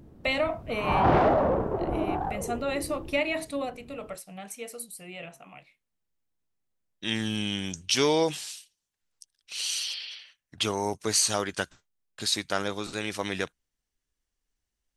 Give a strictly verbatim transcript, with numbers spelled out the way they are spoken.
Pero eh, eh, pensando eso, ¿qué harías tú a título personal si eso sucediera, Samuel? Mm, yo, yo, pues ahorita que estoy tan lejos de mi familia,